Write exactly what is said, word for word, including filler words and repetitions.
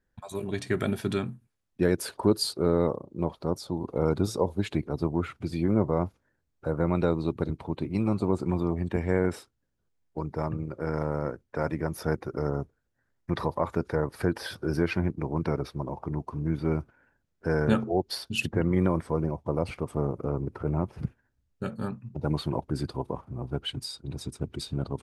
Also ein richtiger Benefit. Ja. Ja, jetzt kurz äh, noch dazu. Äh, das ist auch wichtig. Also, wo ich ein bisschen jünger war, äh, wenn man da so bei den Proteinen und sowas immer so hinterher ist und dann äh, da die ganze Zeit äh, nur drauf achtet, da fällt sehr schnell hinten runter, dass man auch genug Gemüse, äh, Ja, Obst, das stimmt. Vitamine und vor allen Dingen auch Ballaststoffe äh, mit drin hat. Ja, ja. Und da muss man auch ein bisschen drauf achten. Also, selbst jetzt in letzter Zeit ein bisschen mehr drauf